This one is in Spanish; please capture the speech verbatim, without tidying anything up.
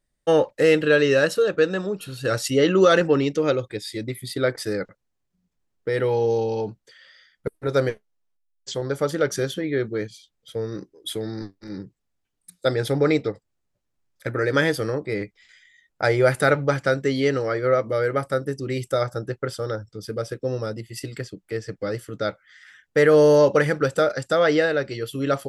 No, en realidad eso depende mucho. O sea, sí hay lugares bonitos a los que sí es difícil acceder, pero, pero también son de fácil acceso y que pues son, son, también son bonitos. El problema es eso, ¿no? Que ahí va a estar bastante lleno, ahí va, va a haber bastantes turistas, bastantes personas, entonces va a ser como más difícil que, su- que se pueda disfrutar. Pero, por ejemplo, esta, esta bahía de la que yo subí la